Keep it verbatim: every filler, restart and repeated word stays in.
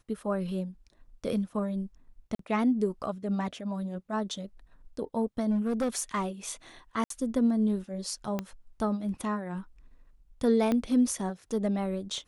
before him to inform the Grand Duke of the matrimonial project to open Rudolph's eyes as to the maneuvers of Tom and Tara, to lend himself to the marriage